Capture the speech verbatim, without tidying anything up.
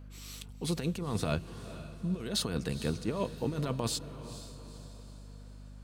Och så tänker man så här, börja så helt enkelt. Ja, om jag drabbas